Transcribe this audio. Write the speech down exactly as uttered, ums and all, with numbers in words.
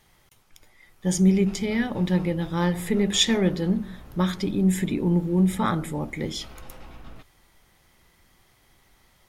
Das Militär unter General Philip Sheridan machte ihn für die Unruhen verantwortlich.